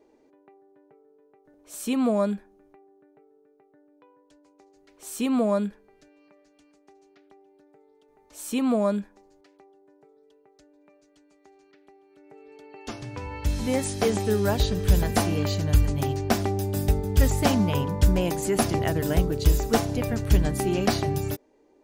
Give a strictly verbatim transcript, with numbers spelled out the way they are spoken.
Симон. Симон. Симон. This is the Russian pronunciation of the name. The same name may exist in other languages with different pronunciations.